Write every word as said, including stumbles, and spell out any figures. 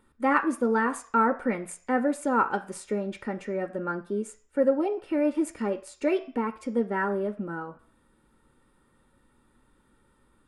That was the last our prince ever saw of the strange country of the monkeys, for the wind carried his kite straight back to the Valley of Mo.